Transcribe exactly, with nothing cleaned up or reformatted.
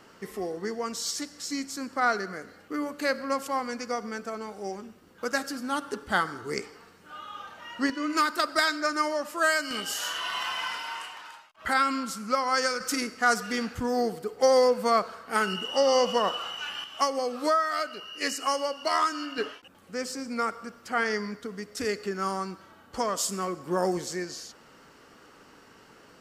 Before, we won six seats in Parliament. We were capable of forming the government on our own. But that is not the P A M way. We do not abandon our friends. P A M's loyalty has been proved over and over. Our word is our bond. This is not the time to be taking on personal grouses.